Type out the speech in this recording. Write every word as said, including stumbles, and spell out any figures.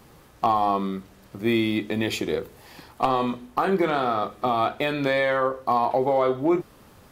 um, the initiative. Um, I'm going to uh, end there, uh, although I would